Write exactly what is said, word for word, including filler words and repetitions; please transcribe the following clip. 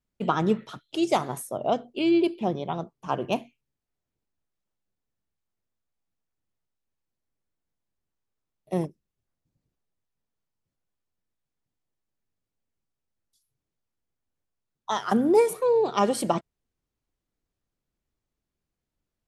많이 바뀌지 않았어요? 일, 이 편이랑 다르게? 응. 아, 안내상 아저씨